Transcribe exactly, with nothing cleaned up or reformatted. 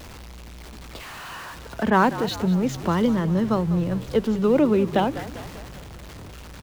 Рада, что мы спали на одной волне. Это здорово и так.